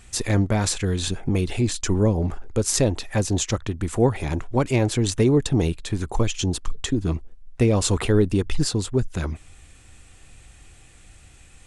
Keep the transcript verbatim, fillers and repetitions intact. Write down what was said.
His ambassadors made haste to Rome, but sent, as instructed beforehand, what answers they were to make to the questions put to them. They also carried the epistles with them.